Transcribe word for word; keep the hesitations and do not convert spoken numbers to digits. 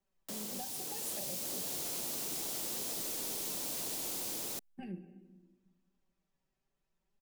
Dá super certo. Hum.